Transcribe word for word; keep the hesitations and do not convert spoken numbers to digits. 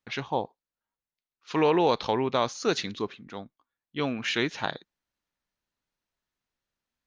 之后，弗罗洛投入到色情作品中，用水彩